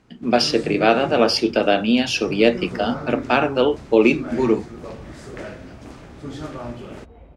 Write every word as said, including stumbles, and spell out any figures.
Va ser privada de la ciutadania soviètica per part del Politburó.